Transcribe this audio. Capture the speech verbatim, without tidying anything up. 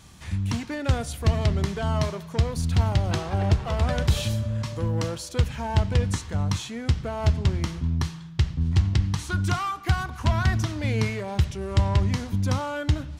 keeping us from and out of close touch. The worst of habits got you badly, so don't come crying to me after all you've done.